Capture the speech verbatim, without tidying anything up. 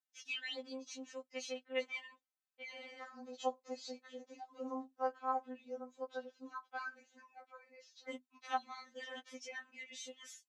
Dinlediğin için çok teşekkür ederim. Ee, yani çok teşekkür ediyorum. Mutlaka duyuyorum fotoğrafını. Ben de seninle paylaşacağım. Tamamdır, atacağım. Görüşürüz.